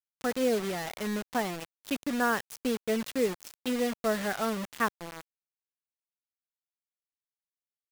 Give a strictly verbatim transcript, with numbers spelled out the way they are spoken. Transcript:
Cordelia in the play. She could not speak in truth, even for her own happiness.